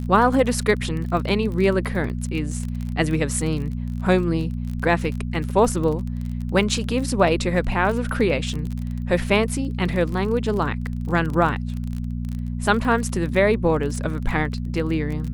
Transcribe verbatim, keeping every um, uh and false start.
While her description of any real occurrence is, as we have seen, homely, graphic, and forcible, when she gives way to her powers of creation, her fancy and her language alike run riot, sometimes to the very borders of apparent delirium.